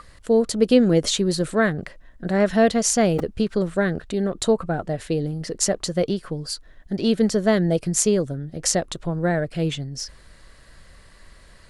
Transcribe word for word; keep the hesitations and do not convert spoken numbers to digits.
For, to begin with, she was of rank, and I have heard her say that people of rank do not talk about their feelings except to their equals, and even to them they conceal them, except upon rare occasions.